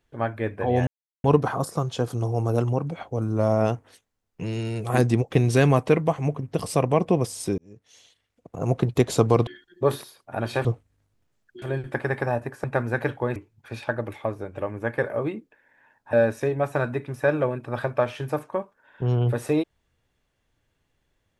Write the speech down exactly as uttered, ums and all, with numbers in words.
معاك جدا هو يعني. مربح اصلا؟ شايف ان هو مجال مربح ولا مم، عادي ممكن زي ما تربح ممكن تخسر برضه، بس ممكن تكسب برضه؟ بص انا شايف ان انت كده كده هتكسب. انت مذاكر كويس، مفيش حاجه بالحظ. انت لو مذاكر قوي، سي مثلا اديك مثال، لو انت دخلت عشرين صفقه، مم. فسي